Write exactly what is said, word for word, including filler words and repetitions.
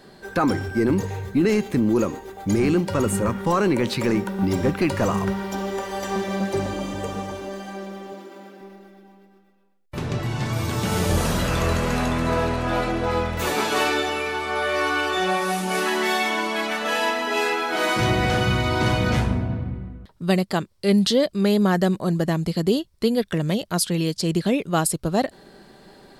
தமிழ் எனும் இணையத்தின் மூலம் மேலும் பல சிறப்பான நிகழ்ச்சிகளை நீங்கள் கேட்கலாம். வணக்கம். இன்று மே மாதம் ஒன்பதாம் திகதி திங்கட்கிழமை. ஆஸ்திரேலிய செய்திகள் வாசிப்பவர்